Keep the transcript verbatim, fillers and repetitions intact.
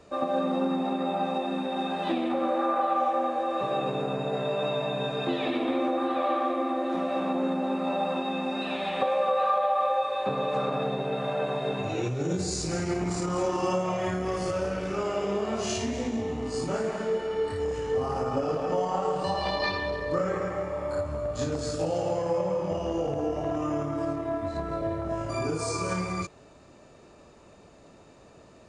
Listening